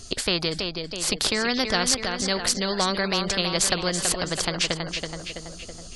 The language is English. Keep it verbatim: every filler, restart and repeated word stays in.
It faded. Secure in the dusk, Noakes no longer maintained a semblance of attention.